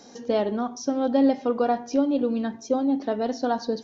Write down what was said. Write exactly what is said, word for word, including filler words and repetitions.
esterno sono delle folgorazioni e illuminazioni attraverso la sua